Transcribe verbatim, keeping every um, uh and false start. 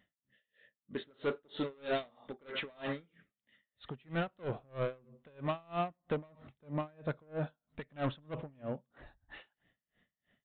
bychom se posunuli na pokračování. Skočíme na to. Téma, téma, téma je takové pěkné, už jsem to zapomněl.